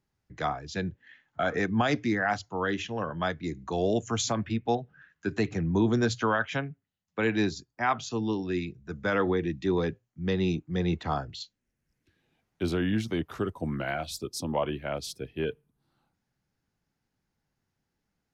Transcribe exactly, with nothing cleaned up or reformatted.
guys. And uh, it might be aspirational, or it might be a goal for some people that they can move in this direction, but it is absolutely the better way to do it many, many times. Is there usually a critical mass that somebody has to hit?